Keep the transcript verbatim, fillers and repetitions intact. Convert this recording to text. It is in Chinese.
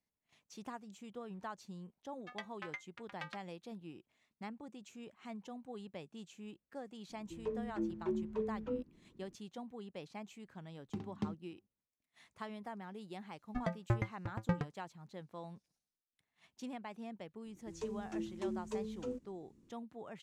其他地区多云到晴，中午过后有局部短暂雷阵雨。南部地区和中部以北地区各地山区都要提防局部大雨，尤其中部以北山区可能有局部豪雨。桃园到苗栗沿海空旷地区和马祖有较强阵风。今天白天北部预测气温二十六到三十五度，中部二十